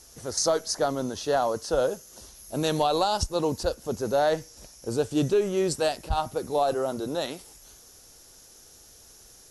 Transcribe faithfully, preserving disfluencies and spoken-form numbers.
for soap scum in the shower too. And then my last little tip for today is if you do use that carpet glider underneath,